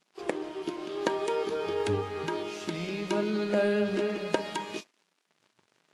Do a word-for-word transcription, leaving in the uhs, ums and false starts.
Shri Vallabh